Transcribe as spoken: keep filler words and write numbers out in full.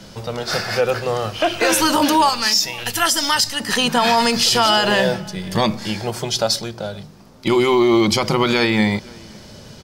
Também se apodera de nós. É a solidão do homem. Sim. Atrás da máscara que rita há um homem que chora. E, Pronto. E que no fundo está solitário. Eu, eu, eu já trabalhei em...